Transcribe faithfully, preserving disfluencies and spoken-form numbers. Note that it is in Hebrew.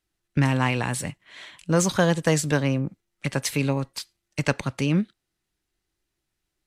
מהלילה הזה. לא זוכרת את ההסברים, את התפילות, את הפרטים.